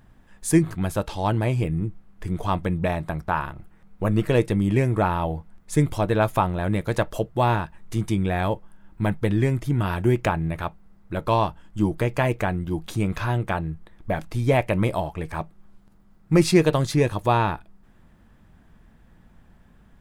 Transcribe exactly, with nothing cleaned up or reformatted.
ซึ่งมันสะท้อนมาให้เห็นถึงความเป็นแบรนด์ต่างๆวันนี้ก็เลยจะมีเรื่องราวซึ่งพอได้รับฟังแล้วเนี่ยก็จะพบว่าจริงๆแล้วมันเป็นเรื่องที่มาด้วยกันนะครับแล้วก็อยู่ใกล้ๆกันอยู่เคียงข้างกันแบบที่แยกกันไม่ออกเลยครับไม่เชื่อก็ต้องเชื่อครับว่า